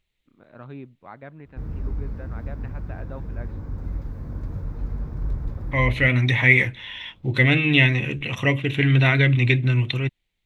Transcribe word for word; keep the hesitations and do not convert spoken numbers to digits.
رهيب، وعجبني تمثيله جدا، وعجبني حتى اداؤه في الاكشن. اه فعلا دي حقيقة. وكمان يعني الإخراج في الفيلم ده عجبني جدا، وطريقة